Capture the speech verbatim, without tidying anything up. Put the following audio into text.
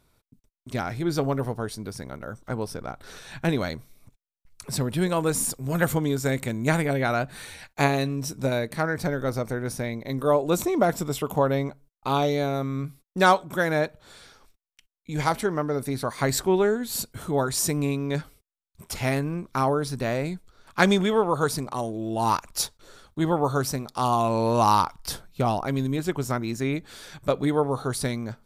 yeah, he was a wonderful person to sing under. I will say that. Anyway, so we're doing all this wonderful music and yada, yada, yada. And the countertenor goes up there to sing. And girl, listening back to this recording, I am... Um, now, granted, you have to remember that these are high schoolers who are singing ten hours a day. I mean, we were rehearsing a lot. We were rehearsing a lot, y'all. I mean, the music was not easy, but we were rehearsing